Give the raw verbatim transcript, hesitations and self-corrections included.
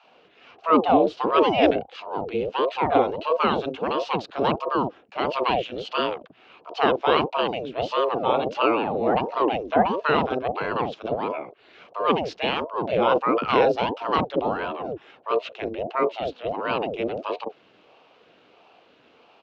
Free tools for running image will be featured on the two thousand twenty-six collectible conservation stamp. The top five paintings receive a monetary award, including three thousand five hundred dollars for the winner. The running stamp will be offered as a collectible item, which can be purchased through the Rabbit Gibbon Festival.